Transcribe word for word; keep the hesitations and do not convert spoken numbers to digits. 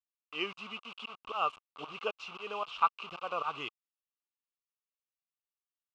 LGBTQ plus অধিকার ছিনিয়ে নেওয়ার সাক্ষী থাকাটা রাগে।